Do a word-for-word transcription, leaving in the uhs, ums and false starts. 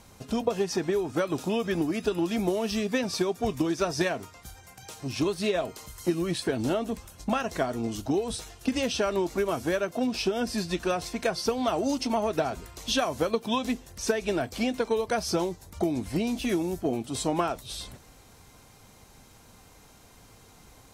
Tuba recebeu o Velo Clube no Ítalo Limonge e venceu por dois a zero. Josiel e Luiz Fernando marcaram os gols que deixaram o Primavera com chances de classificação na última rodada. Já o Velo Clube segue na quinta colocação com vinte e um pontos somados.